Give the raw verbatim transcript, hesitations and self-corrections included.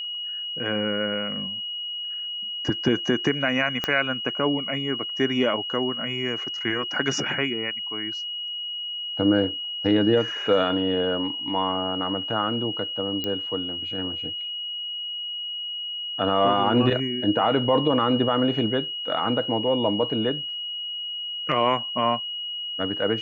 آه، ت- ت- تمنع يعني فعلا تكون اي بكتيريا او كون اي فطريات، حاجه صحيه يعني كويسه. تمام. هي ديت يعني ما انا عملتها عنده وكانت تمام زي الفل، مفيش اي مشاكل. طب انا عندي، والله. انت عارف برضو انا عندي بعمل ايه في البيت؟ عندك موضوع اللمبات الليد اه اه. ما بيتقابلش